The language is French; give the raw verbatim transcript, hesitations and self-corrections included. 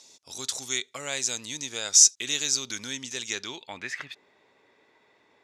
Retrouvez Horizon Universe et les réseaux de Noémie Delgado en description.